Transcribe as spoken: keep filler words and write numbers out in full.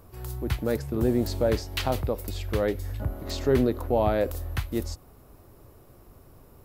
which makes the living space tucked off the street, extremely quiet, yet